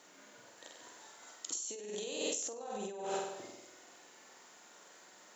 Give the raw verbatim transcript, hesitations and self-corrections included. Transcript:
сергей соловьев